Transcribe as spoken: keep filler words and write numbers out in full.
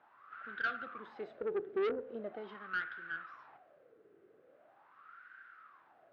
Control de procés productiu i neteja de màquines.